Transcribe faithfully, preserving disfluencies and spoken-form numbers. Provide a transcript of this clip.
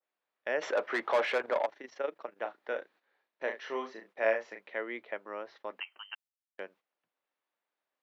As a precaution, the officer conducted patrols in pairs and carry cameras for detection.